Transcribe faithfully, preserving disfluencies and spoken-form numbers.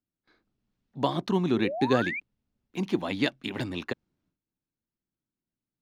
ബാത്റൂമിൽ ഒരു എട്ടുകാലി. എനിക്ക് വയ്യ ഇവിടെ നിൽക്കാൻ.